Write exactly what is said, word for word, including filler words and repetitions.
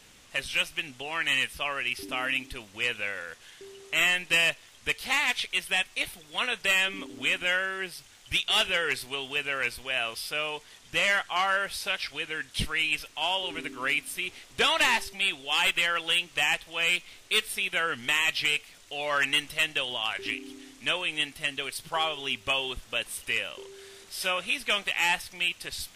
has just been born and it's already starting to wither. And uh, the catch is that if one of them withers, the others will wither as well. So there are such withered trees all over the Great Sea. Don't ask me why they're linked that way. It's either magic or Nintendo logic. Knowing Nintendo, it's probably both, but still. So he's going to ask me to